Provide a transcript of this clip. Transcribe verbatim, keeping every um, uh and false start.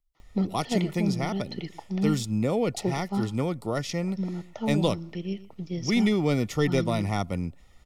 watching things happen. There's no attack, there's no aggression. And look, we knew when the trade deadline happened